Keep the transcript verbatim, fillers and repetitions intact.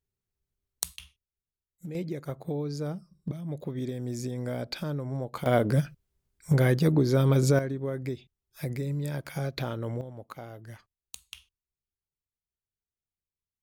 Meeja Kakooza baamukubira emizinga ataano mu mukaaga ng'ajaguza amazaalibwa ge ag'emyaka ataano mu omukaaga.